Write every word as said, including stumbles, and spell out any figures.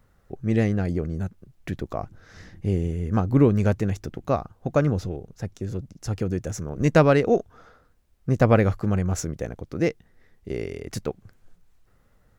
見れないようになるとか、えー、まあグロ苦手な人とか、他にもそうさっき先ほど言ったそのネタバレをネタバレが含まれますみたいなことで、えー、ちょっと